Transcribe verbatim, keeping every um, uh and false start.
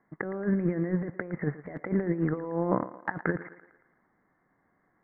dos millones de pesos, ya te lo digo aproximadamente.